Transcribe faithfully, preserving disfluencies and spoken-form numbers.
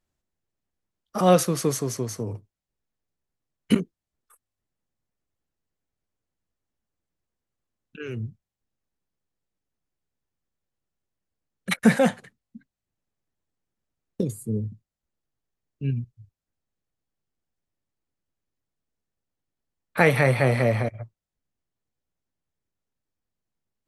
ああ、そうそうそうそうそう。うん。そうっすね。うん。はいはいはいはいはい。